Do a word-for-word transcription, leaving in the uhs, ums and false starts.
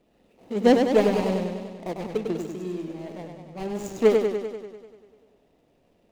It's just uh, uh, happy to see uh, one straight